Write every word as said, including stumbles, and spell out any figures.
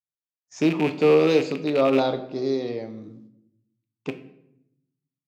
Sí, justo de eso te iba a hablar, que, mm, que